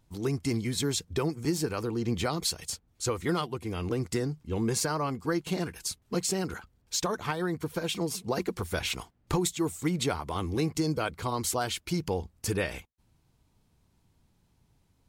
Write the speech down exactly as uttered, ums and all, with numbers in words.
LinkedIn users don't visit other leading job sites. So if you're not looking on LinkedIn, you'll miss out on great candidates like Sandra. Start hiring professionals like a professional. Post your free job on linkedin dot com slash people today.